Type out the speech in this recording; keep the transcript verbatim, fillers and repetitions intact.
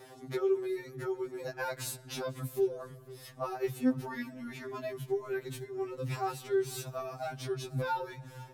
Go to me, go with me to Acts chapter four. Uh, if you're brand new here, my name's Boyd. I get to be one of the pastors uh, at Church of the Valley.